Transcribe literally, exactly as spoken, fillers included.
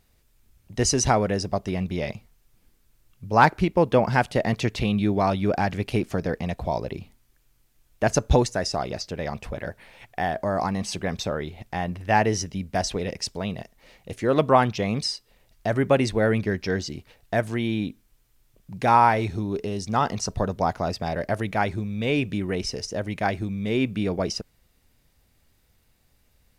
This is how it is about the N B A. Black people don't have to entertain you while you advocate for their inequality. That's a post I saw yesterday on Twitter, uh, or on Instagram, sorry. And that is the best way to explain it. If you're LeBron James, everybody's wearing your jersey. Every guy who is not in support of Black Lives Matter, every guy who may be racist, every guy who may be a white